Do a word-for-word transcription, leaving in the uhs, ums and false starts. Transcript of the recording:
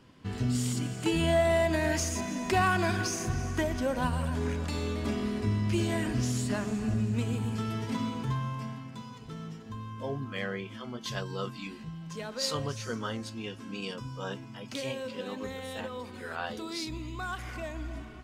Si tienes ganas de llorar, piensa en mí. Oh Mary, how much I love you. So much reminds me of Mia, but I can't get over the fact of your eyes.